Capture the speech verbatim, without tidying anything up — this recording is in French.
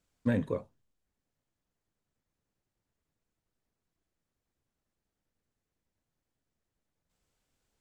semaine, quoi.